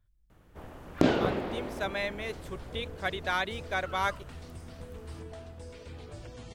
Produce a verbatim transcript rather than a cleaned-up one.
अन्तिम समयमे छुट्टीक खरीदारी करबाक